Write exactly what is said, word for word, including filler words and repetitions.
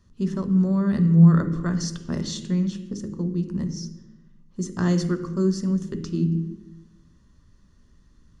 He felt more and more oppressed by a strange physical weakness. His eyes were closing with fatigue.